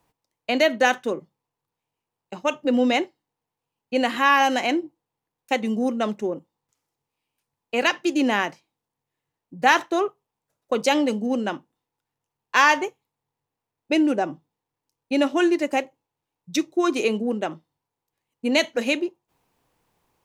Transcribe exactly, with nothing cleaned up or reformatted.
e nder dartol e hoɗɓe mumen ina haalana en kadi ngurdam toon e raɓɓiɗinaade dartol ko jangde ngurdam aade ɓennuɗam ina hollita kadi jikkooji e ngurdam ɗi neɗɗo heɓi